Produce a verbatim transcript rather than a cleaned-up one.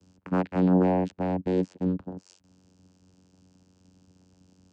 not unawares by a base impulse.